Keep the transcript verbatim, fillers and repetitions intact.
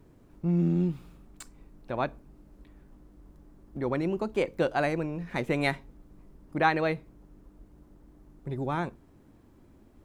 อืมแต่ว่าเดี๋ยววันนี้มึงก็เกะเกิดอะไรมันหายเซ็งไงกูได้นะเว้ยวันนี้กูว่าง